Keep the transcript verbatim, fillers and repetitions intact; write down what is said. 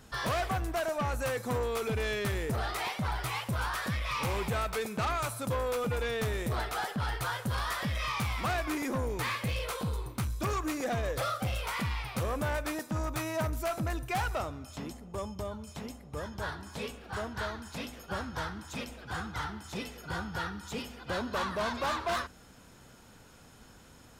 ओए बंद दरवाजे खोल रे, खोल रे, खोल रे, खोल रे। हो जा बिंदास बोल रे, बोल बोल बोल बोल बोल रे। मैं भी हूँ, मैं भी हूँ, तू भी है, तू भी है। ओ मैं भी तू भी हम सब मिलके बम चिक बम बम चिक बम बम चिक बम बम चिक बम बम चिक बम बम चिक बम बम चिक बम बम बम बम बम।